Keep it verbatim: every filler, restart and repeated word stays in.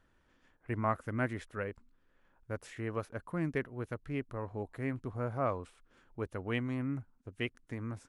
remarked the magistrate, that she was acquainted with the people who came to her house, with the women, the victims,